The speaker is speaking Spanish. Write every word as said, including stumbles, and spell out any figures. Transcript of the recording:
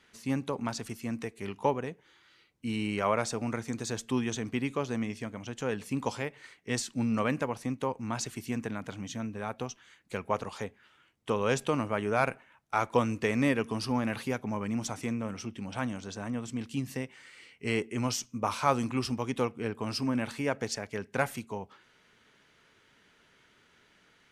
ciento más eficiente que el cobre. Y ahora, según recientes estudios empíricos de medición que hemos hecho, el cinco G es un noventa por ciento más eficiente en la transmisión de datos que el cuatro G. Todo esto nos va a ayudar a contener el consumo de energía como venimos haciendo en los últimos años. Desde el año dos mil quince eh, hemos bajado incluso un poquito el, el consumo de energía, pese a que el tráfico